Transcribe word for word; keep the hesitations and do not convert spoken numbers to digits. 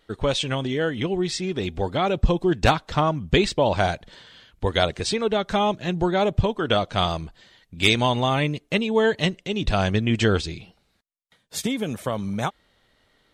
Your question on the air, you'll receive a Borgata Poker dot com baseball hat. Borgata Casino dot com and Borgata Poker dot com. Game online, anywhere and anytime in New Jersey. Stephen from Mount...